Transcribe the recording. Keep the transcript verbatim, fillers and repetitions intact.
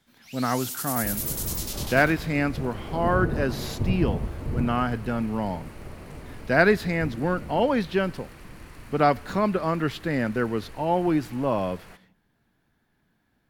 when I was crying. Daddy's hands were hard as steel when I had done wrong. Daddy's hands weren't always gentle, but I've come to understand there was always love